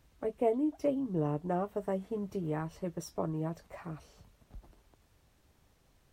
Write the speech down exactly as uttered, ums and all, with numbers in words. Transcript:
Mae gen i deimlad na fyddai hi'n deall heb esboniad call.